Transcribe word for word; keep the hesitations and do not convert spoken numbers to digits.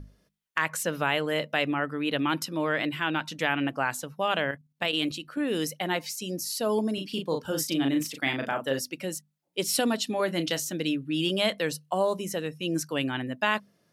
Acts of Violet by Margarita Montemor and How Not to Drown in a Glass of Water by Angie Cruz. And I've seen so many people posting on Instagram about those because it's so much more than just somebody reading it. There's all these other things going on in the back.